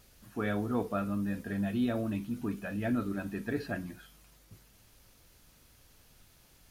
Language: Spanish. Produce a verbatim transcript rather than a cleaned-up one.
Fue a Europa, donde entrenaría a un equipo italiano durante tres años.